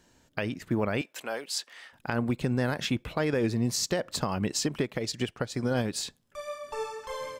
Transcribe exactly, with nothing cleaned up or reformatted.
eighth, we want eighth notes, and we can then actually play those, and in step time it's simply a case of just pressing the notes.